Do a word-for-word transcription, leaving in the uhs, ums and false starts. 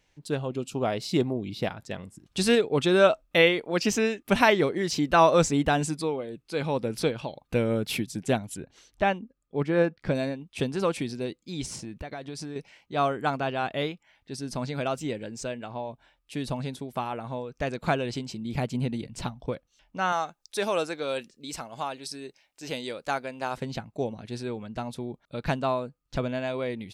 最后就出来谢幕一下这样子。就是我觉得诶我其实不太有预期到二十一单是作为最后的最后的曲子这样子，但我觉得可能选这首曲子的意思大概就是要让大家诶就是重新回到自己的人生，然后去重新出发，然后带着快乐的心情离开今天的演唱会。那最后的这个离场的话，就是之前也有大家跟大家分享过嘛，就是我们当初呃看到桥本奈那位女